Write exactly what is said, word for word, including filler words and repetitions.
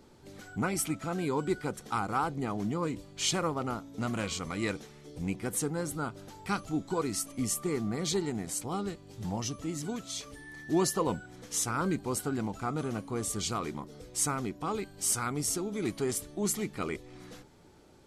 Najslikaniji objekat, a radnja u njoj šerovana na mrežama, jer nikad se ne zna kakvu korist iz te neželjene slave možete izvući. Uostalom, sami postavljamo kamere na koje se žalimo. Sami pali, sami se ubili, to jest uslikali.